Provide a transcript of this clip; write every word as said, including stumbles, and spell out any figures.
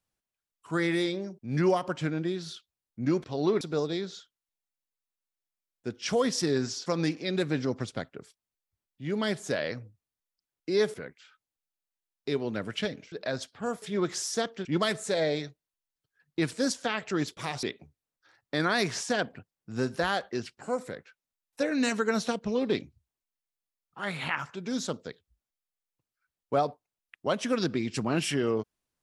creating new opportunities, new possibilities. The choice is from the individual perspective. You might say, if it, it will never change. As perf, you accept it. You might say, if this factory is possible, and I accept that that is perfect, they're never going to stop polluting. I have to do something. Well, why don't you go to the beach and why don't you